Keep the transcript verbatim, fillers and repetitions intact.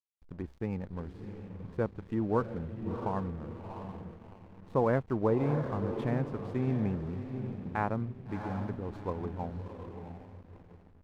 to be seen at Mercy, except a few workmen were farming her. So after waiting on the chance of seeing Mimi, Adam began to go slowly home.